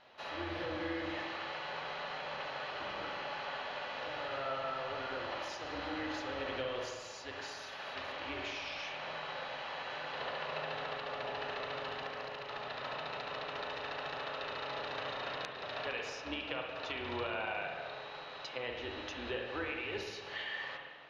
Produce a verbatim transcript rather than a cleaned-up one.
three hundred, uh, seven hundred, so I'm going to go six fifty-ish. Gotta sneak up to uh, tangent to that radius.